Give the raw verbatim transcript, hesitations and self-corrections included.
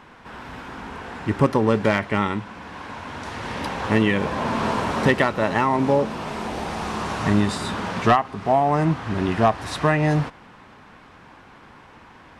you put the lid back on, and you take out that Allen bolt, and you just drop the ball in, and then you drop the spring in,